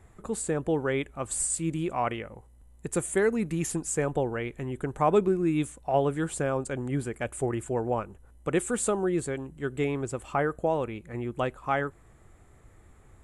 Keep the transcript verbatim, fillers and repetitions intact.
sample rate of C D audio. It's a fairly decent sample rate, and you can probably leave all of your sounds and music at forty-four one. But if for some reason your game is of higher quality and you'd like higher